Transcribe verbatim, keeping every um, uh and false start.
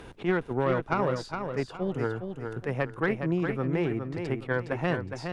Here at the royal palace, they told her that they had great need of a maid to take care of the hens.